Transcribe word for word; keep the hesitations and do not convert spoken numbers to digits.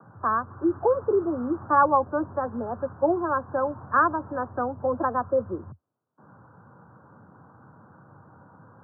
tá? E contribuir para o alcance das metas com relação à vacinação contra H P V.